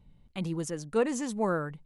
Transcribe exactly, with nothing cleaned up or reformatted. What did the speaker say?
And he was as good as his word.